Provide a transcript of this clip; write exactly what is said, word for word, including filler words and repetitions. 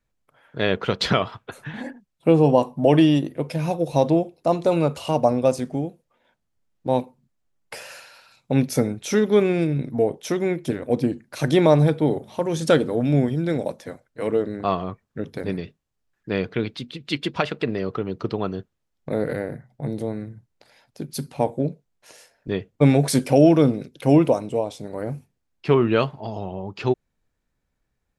네, 그렇죠. 그래서 막 머리 이렇게 하고 가도 땀 때문에 다 망가지고 막 아무튼 출근 뭐 출근길 어디 가기만 해도 하루 시작이 너무 힘든 것 같아요. 여름 아, 이럴 때는. 네네. 네, 그렇게 찝찝, 찝찝하셨겠네요. 그러면 그동안은. 예, 예. 완전 찝찝하고. 네. 그럼 혹시 겨울은 겨울도 안 좋아하시는 거예요? 겨울요? 어, 겨울.